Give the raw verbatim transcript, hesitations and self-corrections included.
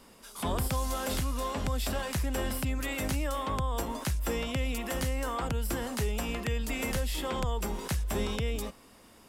خواستم مشروع مشتاق نسیم ریمیابو فیه ای دل یار زنده ای دل دیر شابو فیه